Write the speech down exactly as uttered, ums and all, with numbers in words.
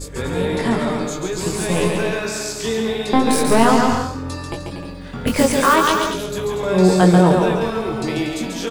Come, he said, turns round, because I can go alone.